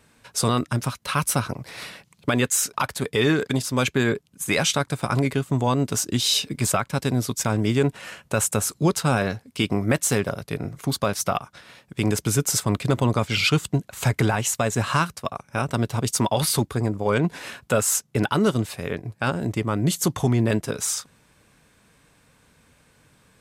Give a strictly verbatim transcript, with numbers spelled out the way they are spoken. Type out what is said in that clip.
sondern einfach Tatsachen. Ich meine, jetzt aktuell bin ich zum Beispiel sehr stark dafür angegriffen worden, dass ich gesagt hatte in den sozialen Medien, dass das Urteil gegen Metzelder, den Fußballstar, wegen des Besitzes von kinderpornografischen Schriften vergleichsweise hart war. Ja, damit habe ich zum Ausdruck bringen wollen, dass in anderen Fällen, ja, in denen man nicht so prominent ist,